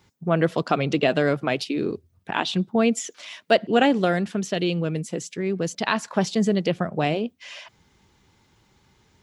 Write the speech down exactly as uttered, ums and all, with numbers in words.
wonderful coming together of my two passion points. But what I learned from studying women's history was to ask questions in a different way.